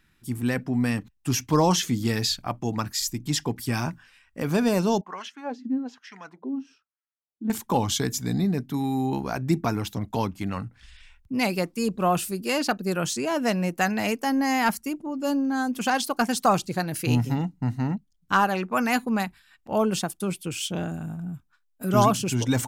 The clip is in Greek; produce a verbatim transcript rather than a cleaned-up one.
και βλέπουμε τους πρόσφυγες από μαρξιστική σκοπιά. Ε, βέβαια εδώ ο πρόσφυγας είναι ένας αξιωματικός λευκός, έτσι δεν είναι, του αντίπαλος των κόκκινων. Ναι, γιατί οι πρόσφυγες από τη Ρωσία δεν ήταν, ήταν αυτοί που δεν τους άρεσε το καθεστώς και είχαν φύγει. Mm-hmm, mm-hmm. Άρα λοιπόν έχουμε όλους αυτούς τους ε, Ρώσους. Τους, τους